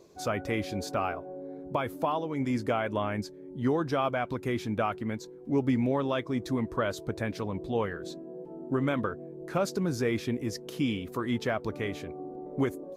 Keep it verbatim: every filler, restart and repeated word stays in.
citation style. By following these guidelines, your job application documents will be more likely to impress potential employers. Remember, customization is key for each application. With